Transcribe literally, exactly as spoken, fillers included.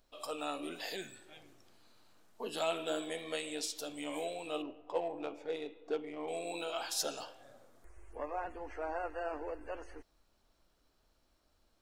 رزقنا بالحلم واجعلنا ممن يستمعون القول فيتبعون أحسنه. وبعد فهذا هو الدرس